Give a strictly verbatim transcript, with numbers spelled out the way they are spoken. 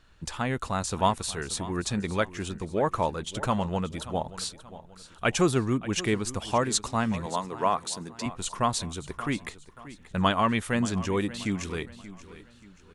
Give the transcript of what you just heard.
entire class of officers who were attending lectures at the War College to come on one of these walks. I chose a route which gave us the hardest climbing along the rocks and the deepest crossings of the creek, and my army friends enjoyed it hugely.